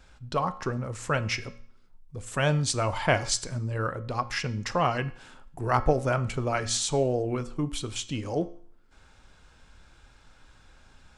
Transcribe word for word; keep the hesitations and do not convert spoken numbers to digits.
doctrine of friendship. The friends thou hast and their adoption tried, grapple them to thy soul with hoops of steel.